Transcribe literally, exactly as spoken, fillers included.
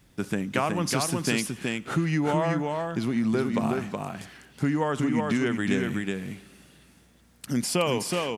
The thing. God, wants, God us wants us to think who you are, who you are is what you live, what by. You live by. Who you are is who what you, you do, every, day. every day. And so, and so